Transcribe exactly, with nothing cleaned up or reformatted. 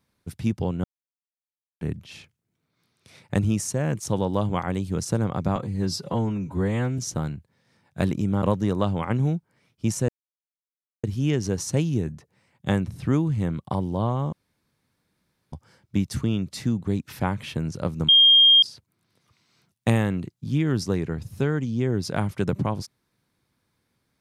of people know knowledge. And he said, sallallahu alayhi wasallam, about his own grandson, Al-Imam radiyallahu anhu, he said that he is a Sayyid, and through him Allah between two great factions of the Muslims. And years later, thirty years after the Prophet